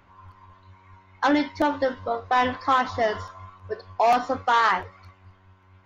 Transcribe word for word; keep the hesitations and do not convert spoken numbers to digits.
Only two of the Bovang collections would all survive.